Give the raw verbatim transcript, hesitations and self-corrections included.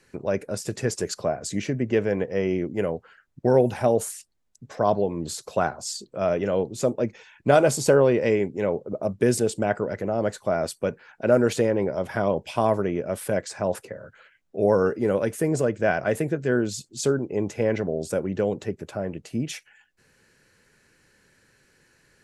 like a statistics class. You should be given a, you know, world health problems class, uh, you know, some like not necessarily a, you know, a business macroeconomics class, but an understanding of how poverty affects healthcare, or, you know, like things like that. I think that there's certain intangibles that we don't take the time to teach.